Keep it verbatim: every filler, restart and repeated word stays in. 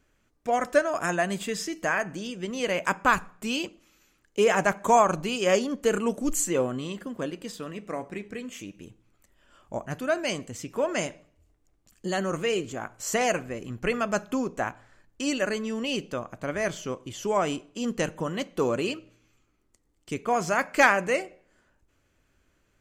portano alla necessità di venire a patti e ad accordi e a interlocuzioni con quelli che sono i propri principi. Oh, naturalmente, siccome la Norvegia serve in prima battuta il Regno Unito attraverso i suoi interconnettori, che cosa accade?